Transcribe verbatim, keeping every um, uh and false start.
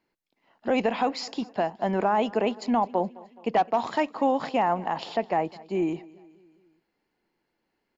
Roedd yr howscipar yn wraig reit nobl, gyda bochau coch iawn a llygaid du.